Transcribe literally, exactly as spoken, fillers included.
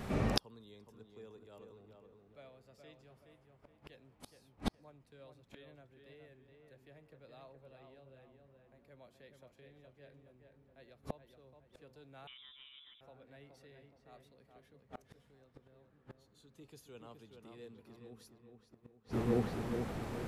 turning you into the player that you are at the moment? Well, as I said, you're getting, getting one, two hours of training every day, and if you think about that over a year, then think how much extra training you're getting at your club. So if you're doing that club at night, say, it's absolutely crucial. crucial your development. So take us through an average day then, because most, most, most, most, most